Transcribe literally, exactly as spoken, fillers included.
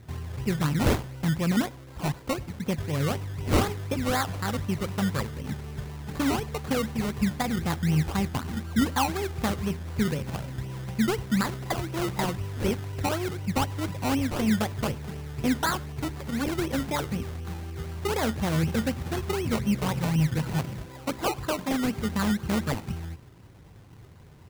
To run it, implement it, test it, deploy it, and figure out how to keep it from breaking. To write the code for your confetti.me pipeline, you always start with pseudo code. This might include a base code, but with anything but free. In fact, it's really important. Pseudocode is essentially your e-byte line of your code. It's how programmers design programs.